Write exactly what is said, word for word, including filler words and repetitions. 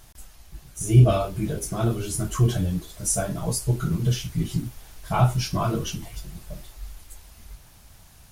Seeber gilt als malerisches Naturtalent, das seinen Ausdruck in unterschiedlichen grafisch-malerischen Techniken fand.